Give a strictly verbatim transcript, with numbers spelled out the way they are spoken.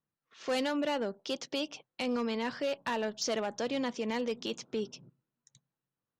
Fue nombrado Kitt Peak en homenaje al Observatorio Nacional de Kitt Peak.